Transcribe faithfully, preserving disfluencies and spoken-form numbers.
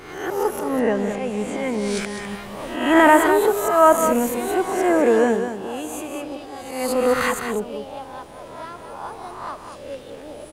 면세 유진입니다. 우리나라 상속세와 증여세 세율은 오이시디 국가에서도 가장 높고